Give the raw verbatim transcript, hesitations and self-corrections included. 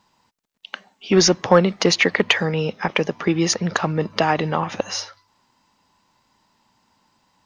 He was appointed district attorney after the previous incumbent died in office.